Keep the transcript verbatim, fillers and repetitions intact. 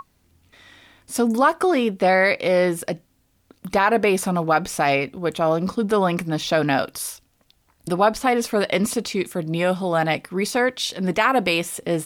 So luckily, there is a database on a website, which I'll include the link in the show notes. The website is for the Institute for Neo-Hellenic Research, and the database is